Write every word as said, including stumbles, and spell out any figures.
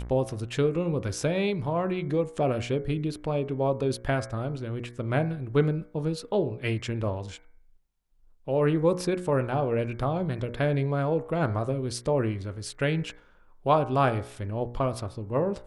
Both of the children with the same hearty good fellowship he displayed toward those pastimes in which the men and women of his own age indulged. Or he would sit for an hour at a time entertaining my old grandmother with stories of his strange, wild life in all parts of the world,